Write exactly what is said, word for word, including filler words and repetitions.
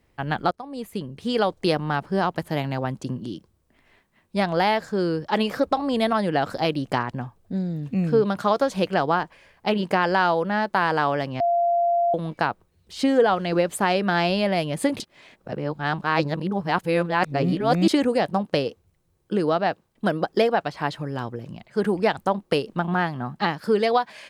นั้นน่ะเราต้องมีสิ่งที่เราเตรียมมาเพื่อเอาไปแสดงในวันจริงอีกอย่างแรกคืออันนี้คือต้องมีแน่นอนอยู่แล้วคือ ไอ ดี card เนาะคือมันเขาจะเช็คแหละว่า ไอ ดี card เราหน้าตาเราอะไรเงี้ยตรงกับชื่อเราในเว็บไซต์ไหมอะไรเงี้ยซึ่งแบบเบลคามกายจะมีโน้ตแฟร์เฟร์แล้วก็ยี่รถที่ชื่อทุกอย่างต้องเป๊ะหรือว่าแบบเหมือนเลขบัตรประชาชนเราอะไรเงี้ยคือทุกอย่างต้องเป๊ะมากๆเนาะอ่ะคือเรียกว่า